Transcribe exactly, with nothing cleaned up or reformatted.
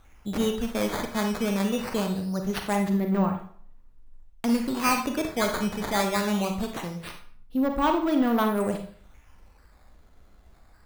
Guy prefers to come to an understanding with his friends in the north. And if he has the good fortune to sell one or more pictures, he will probably no longer wait.